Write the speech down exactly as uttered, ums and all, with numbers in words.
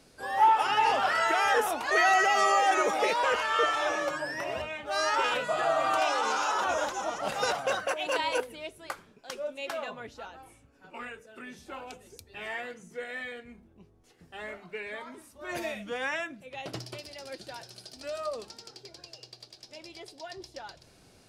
Hey guys, seriously, like Let's maybe go. no more shots. Alright, three shots, and then, and then, spin it. And then. Hey guys, maybe no more shots. No. Maybe just one shot.